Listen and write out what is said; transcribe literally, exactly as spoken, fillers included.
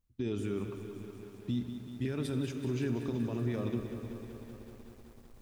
de yazıyorum. Bir, bir ara sen de şu projeye bakalım, bana bir yardım